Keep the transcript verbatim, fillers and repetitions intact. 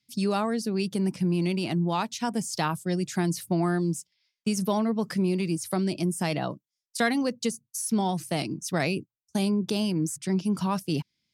few hours a week in the community and watch how the staff really transforms these vulnerable communities from the inside out, starting with just small things, right? Playing games, drinking coffee.